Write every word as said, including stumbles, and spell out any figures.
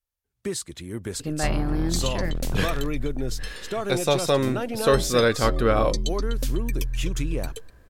Biscuitier biscuits. By aliens, soft, sure. Buttery goodness. Starting I saw some sources that I talked about. Order through the Q T app.